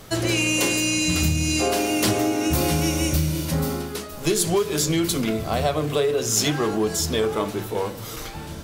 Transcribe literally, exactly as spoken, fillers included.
This wood is new to me. I haven't played a zebra wood snare drum before.